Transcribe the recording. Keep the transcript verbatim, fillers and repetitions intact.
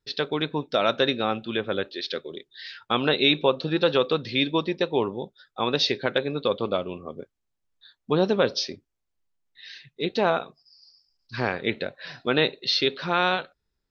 চেষ্টা করি খুব তাড়াতাড়ি গান তুলে ফেলার চেষ্টা করি। আমরা এই পদ্ধতিটা যত ধীর গতিতে করব, আমাদের শেখাটা কিন্তু তত দারুণ হবে। বোঝাতে পারছি? এটা, হ্যাঁ এটা, মানে শেখা